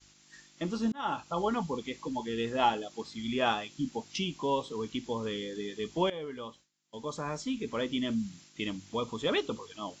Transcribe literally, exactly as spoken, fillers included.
Entonces nada, está bueno porque es como que les da la posibilidad a equipos chicos o equipos de, de, de pueblos o cosas así que por ahí tienen, tienen buen funcionamiento, porque no,